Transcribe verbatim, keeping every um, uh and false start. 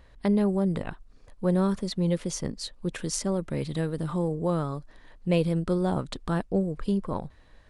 And no wonder, when Arthur's munificence, which was celebrated over the whole world, made him beloved by all people.